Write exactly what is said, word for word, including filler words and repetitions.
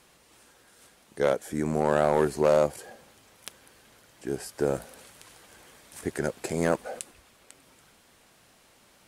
Got a few more hours left. Just uh, picking up camp.